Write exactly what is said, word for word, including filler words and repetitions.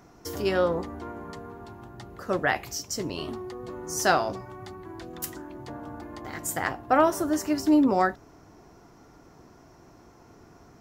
feel correct to me. So that's that. But also this gives me more